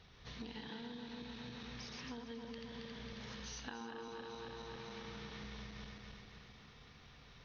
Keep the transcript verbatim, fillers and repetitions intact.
Yeah, so, so